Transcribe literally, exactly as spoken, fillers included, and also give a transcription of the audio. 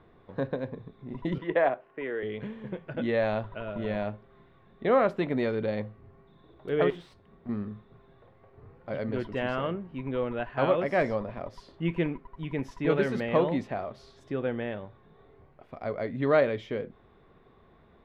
Yeah. Theory. Yeah. Uh, yeah. You know what I was thinking the other day? Wait, wait. I was just, mm, I, I missed go what down. You, you can go into the house. I, I gotta go in the house. You can you can steal Yo, their mail. This is Pokey's house. Steal their mail. I, I, you're right. I should.